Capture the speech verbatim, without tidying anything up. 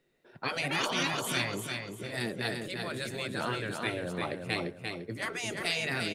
I mean, that's what I'm saying. That, that people just need to understand, like, hey, if you're being paid as